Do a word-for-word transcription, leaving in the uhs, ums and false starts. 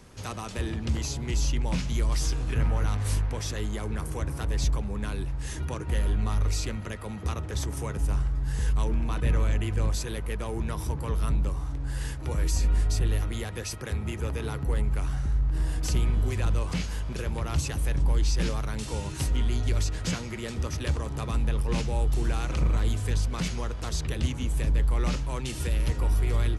Del mismísimo Dios remora, poseía una fuerza descomunal, porque el mar siempre comparte su fuerza. A un madero herido se le quedó un ojo colgando, pues se le había desprendido de la cuenca. Sin cuidado, Remora se acercó y se lo arrancó. Hilillos sangrientos le brotaban del globo ocular, raíces más muertas que el ídice de color ónice. Cogió el